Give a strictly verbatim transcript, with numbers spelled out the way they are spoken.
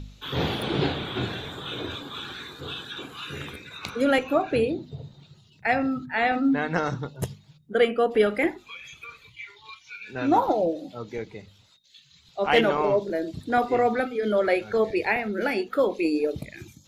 You like coffee? I'm I'm no no drink coffee, okay? No. No. Okay, okay. Okay, I no know. problem. No problem. You know, like coffee. I am like coffee, okay.